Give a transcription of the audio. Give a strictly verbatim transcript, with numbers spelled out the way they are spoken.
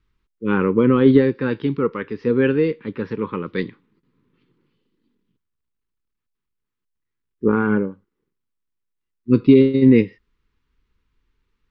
Claro, bueno, ahí ya cada quien, pero para que sea verde hay que hacerlo jalapeño. Claro, no tienes.